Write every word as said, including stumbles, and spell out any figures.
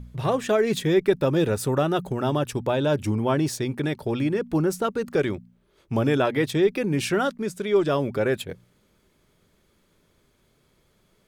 ભાવશાળી છે કે તમે રસોડાના ખૂણામાં છુપાયેલા જૂનવાણી સિંકને ખોલીને પુનઃસ્થાપિત કર્યું. મને લાગે છે કે નિષ્ણાત મિસ્ત્રીઓ જ આવું કરે છે.